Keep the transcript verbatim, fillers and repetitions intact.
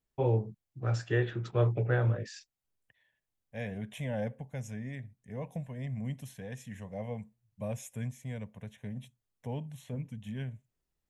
Pô, basquete eu costumava acompanhar mais. É, eu tinha épocas aí, eu acompanhei muito o C S, jogava bastante, sim, era praticamente todo santo dia.